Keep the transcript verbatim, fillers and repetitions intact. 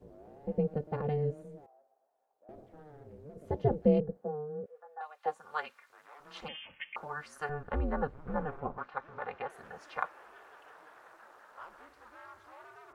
I think that that is such a big thing, even though it doesn't like change the course. And I mean, none of none of what we're talking about, I guess, in this chapter